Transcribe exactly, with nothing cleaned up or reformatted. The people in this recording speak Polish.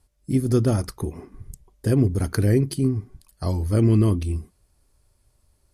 I w dodatku: temu brak ręki, a owemu nogi.